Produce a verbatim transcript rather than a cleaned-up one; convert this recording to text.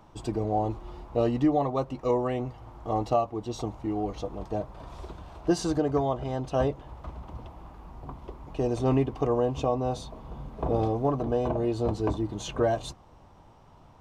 to go on. Uh, you do want to wet the O-ring on top with just some fuel or something like that. This is going to go on hand tight. Okay, there's no need to put a wrench on this. Uh, one of the main reasons is you can scratch